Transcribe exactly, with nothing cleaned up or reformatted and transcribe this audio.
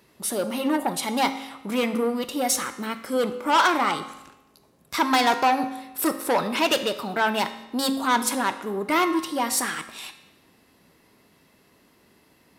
เสริมให้ลูกของฉันเนี่ยเรียนรู้วิทยาศาสตร์มากขึ้นเพราะอะไรทำไมเราต้องฝึกฝนให้เด็กๆของเราเนี่ยมีความฉลาดรู้ด้านวิทยาศาสตร์